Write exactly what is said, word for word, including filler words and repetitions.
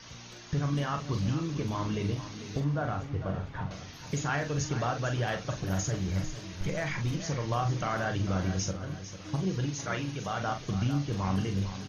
फिर हमने आपको दीन के मामले में उम्दा रास्ते पर रखा। इस आयत और इसके बाद वाली आयत का खुलासा ये है कि ए हबीब सल्लल्लाहु तआला अलैहि वसल्लम, हमने बनी इसराइल के बाद आपको दीन के मामले में